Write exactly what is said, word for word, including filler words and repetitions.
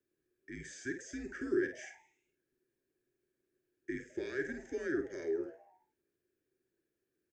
a six in courage, a five in firepower,